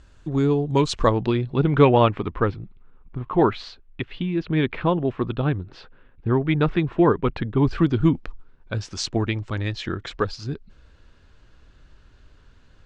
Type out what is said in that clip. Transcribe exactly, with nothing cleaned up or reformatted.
We'll most probably let him go on for the present. But of course, if he is made accountable for the diamonds, there will be nothing for it but to go through the hoop, as the sporting financier expresses it.